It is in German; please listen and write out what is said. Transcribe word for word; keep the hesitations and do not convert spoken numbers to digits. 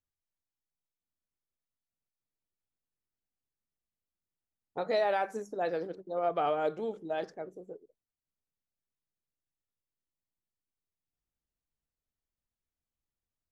Okay, ja, da hat sie es vielleicht nicht mitgenommen, aber, aber du, vielleicht kannst du es.